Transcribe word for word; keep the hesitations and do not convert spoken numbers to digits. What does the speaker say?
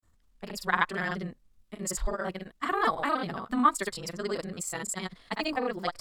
like it's wrapped around in, in this horror, like, an, I don't know, I don't know. The monster to me is really what didn't make sense, and I think I would have liked